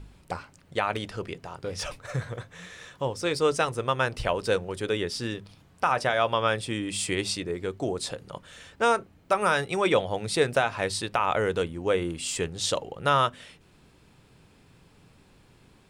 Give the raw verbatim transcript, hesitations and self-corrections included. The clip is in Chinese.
大，压力特别大那种。哦，所以说这样子慢慢调整，我觉得也是大家要慢慢去学习的一个过程哦。那当然，因为永宏现在还是大二的一位选手，那